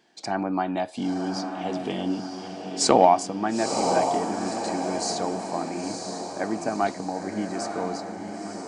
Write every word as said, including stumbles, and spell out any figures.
Time with my nephews has been so awesome. My nephew Beckett, who's two, is so funny. Every time I come over, he just goes,